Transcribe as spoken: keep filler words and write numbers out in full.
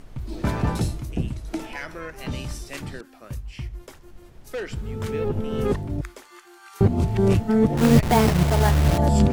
with a hammer and a center punch. First, you will need a